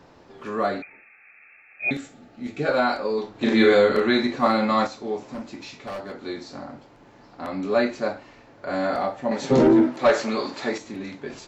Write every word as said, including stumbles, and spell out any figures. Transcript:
great. If you get that, it'll give you a, a really kind of nice, authentic Chicago blues sound. And later, uh, I promise we'll play some little tasty lead bits.